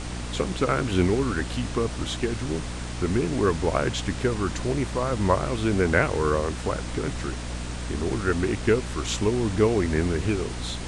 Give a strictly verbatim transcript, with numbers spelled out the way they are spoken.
Sometimes, in order to keep up the schedule, the men were obliged to cover twenty-five miles in an hour on flat country in order to make up for slower going in the hills.